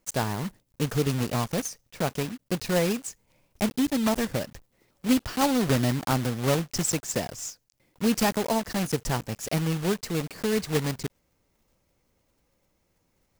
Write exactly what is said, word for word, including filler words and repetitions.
style, including the office, trucking, the trades, and even motherhood. We power women on the road to success. We tackle all kinds of topics, and we work to encourage women to